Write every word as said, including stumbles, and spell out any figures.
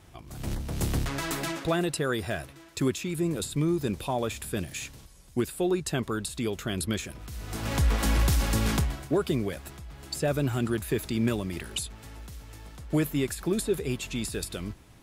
Planetary head to achieving a smooth and polished finish with fully tempered steel transmission. Working width, seven hundred fifty millimeters. With the exclusive H G system,